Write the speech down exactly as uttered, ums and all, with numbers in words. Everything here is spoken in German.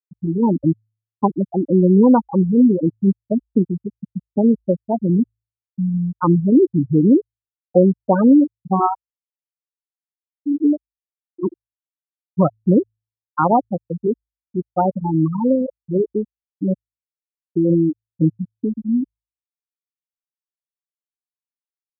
und fand mich am Ende nur noch am Handy und fünf sechzig, das ist völlig verstanden, am Handy hin. Und dann war nicht, aber tatsächlich die zwei, drei Male, wo ich mit dem Kontakt